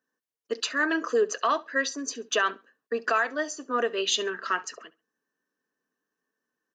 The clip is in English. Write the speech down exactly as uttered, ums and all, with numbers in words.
The term includes all persons who jump, regardless of motivation or consequence.